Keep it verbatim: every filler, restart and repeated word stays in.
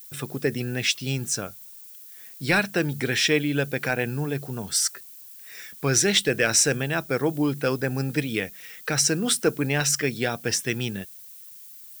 făcute din neștiință. Iartă-mi greșelile pe care nu le cunosc. Păzește de asemenea pe robul tău de mândrie, ca să nu stăpânească ea peste mine.